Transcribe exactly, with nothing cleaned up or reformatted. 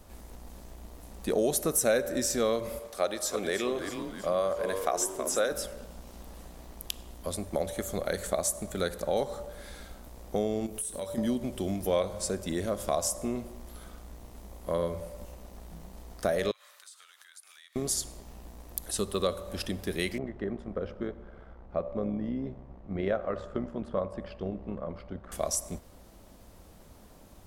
Die Osterzeit ist ja traditionell äh, eine Fastenzeit. Also manche von euch fasten vielleicht auch. Und auch im Judentum war seit jeher Fasten äh, Teil des religiösen Lebens. Es hat dort auch bestimmte Regeln gegeben. Zum Beispiel hat man nie mehr als fünfundzwanzig Stunden am Stück fasten.